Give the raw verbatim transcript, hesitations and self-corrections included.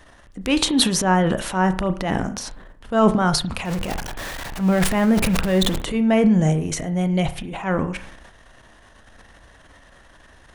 The Beechams resided at Five Bob Downs, twelve miles from Kattegat, and were a family composed of two maiden ladies and their nephew Harold.